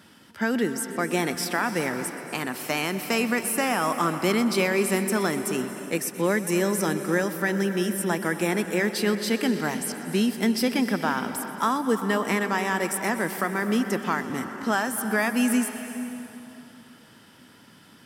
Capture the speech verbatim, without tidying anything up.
Produce organic strawberries and a fan favorite sale on Ben and Jerry's and Talenti. Explore deals on grill-friendly meats like organic air-chilled chicken breast, beef and chicken kebabs, all with no antibiotics ever from our meat department. Plus, grab Easy's